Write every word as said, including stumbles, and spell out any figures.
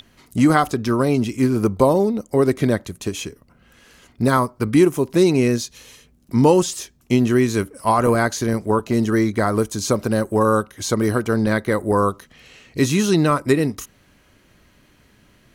You have to derange either the bone or the connective tissue. Now, the beautiful thing is most injuries of auto accident, work injury, guy lifted something at work, somebody hurt their neck at work, is usually not, they didn't